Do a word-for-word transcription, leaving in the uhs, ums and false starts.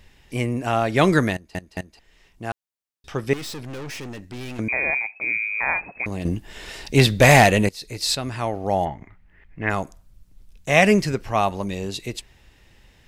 in uh, younger men. Now, pervasive notion that being a masculine is bad and it's it's somehow wrong. Now, adding to the problem is it's